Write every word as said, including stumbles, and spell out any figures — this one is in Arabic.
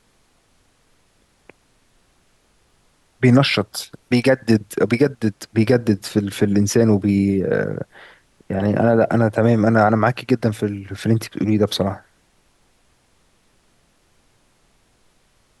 بينشط، بيجدد بيجدد بيجدد في ال... في الانسان وبي آه، يعني انا لا انا تمام، انا انا معاكي جدا في ال... في اللي انت بتقوليه ده بصراحه.